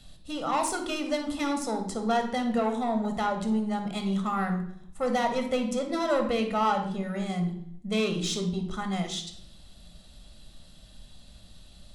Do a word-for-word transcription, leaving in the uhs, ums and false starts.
He also gave them counsel to let them go home without doing them any harm, for that if they did not obey God herein, they should be punished.